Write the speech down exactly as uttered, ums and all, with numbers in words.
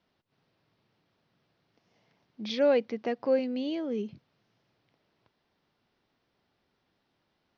джой ты такой милый